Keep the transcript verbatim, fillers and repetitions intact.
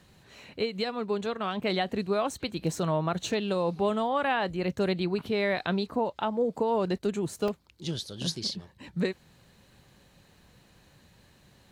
E diamo il buongiorno anche agli altri due ospiti, che sono Marcello Bonora, direttore di WeCare Amico Amuco, ho detto giusto? Giusto, giustissimo. Beh.